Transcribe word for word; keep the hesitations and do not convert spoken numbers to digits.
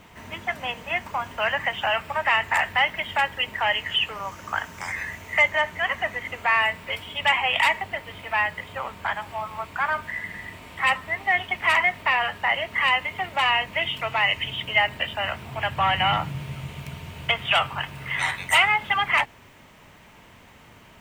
که ملی کنترل فشار خون رو در سراسر کشور توی تاریخ شروع میکنه. فدراسیون پزشکی ورزشی و هیئت پزشکی ورزشی استان هرمزگان هم تصمیم داره که طرح سراسری ترویج ورزش رو برای پیشگیری از فشار خون بالا اجرا کنه. در نتیجه ما